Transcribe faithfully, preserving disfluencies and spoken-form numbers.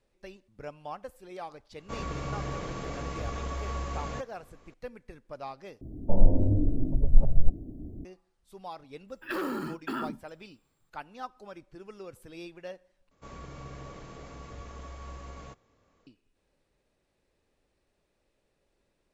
பிரம்மாண்ட சிலையாக சென்னை தமிழக அரசு திட்டமிட்டிருப்பதாக சுமார் எண்பத்தி ஐந்து கோடி ரூபாய் செலவில் கன்னியாகுமரி திருவள்ளுவர் சிலையை விட